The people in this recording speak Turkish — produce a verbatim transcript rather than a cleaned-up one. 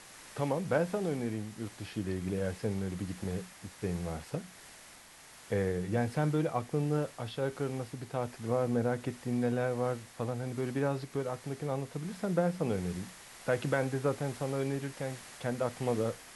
Tamam, ben sana önereyim yurt dışı ile ilgili, eğer senin öyle bir gitme isteğin varsa. Ee, Yani sen böyle aklında aşağı yukarı nasıl bir tatil var, merak ettiğin neler var falan, hani böyle birazcık böyle aklındakini anlatabilirsen ben sana önereyim. Belki ben de zaten sana önerirken kendi aklıma da